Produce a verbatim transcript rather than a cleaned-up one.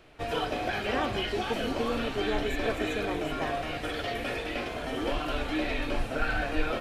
Rady tu publikujemy wywiady z profesjonalistami.